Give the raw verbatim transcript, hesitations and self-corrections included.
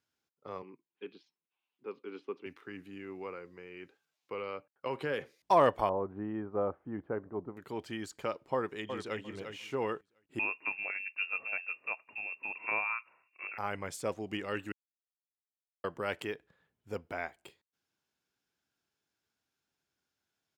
Um, it just does. It just lets me preview what I made. But uh, okay. Our apologies. A few technical difficulties cut part of A G's argument argument short. He, I myself will be arguing our bracket, the back.